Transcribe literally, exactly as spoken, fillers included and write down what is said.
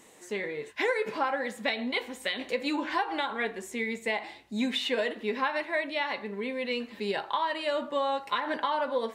series. Harry Potter is magnificent. If you have not read the series yet, you should. If you haven't heard yet, I've been rereading via audiobook. I'm an Audible